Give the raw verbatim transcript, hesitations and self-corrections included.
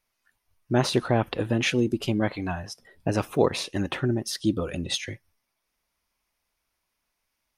Mastercraft eventually became recognized as a force in the tournament ski boat industry.